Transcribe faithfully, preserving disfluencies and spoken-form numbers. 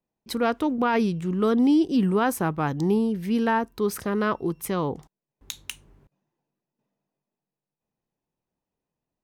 ìtura tó gbayì jùlọ ní ìlú Àsàbà ní Villa Toscana Hotel.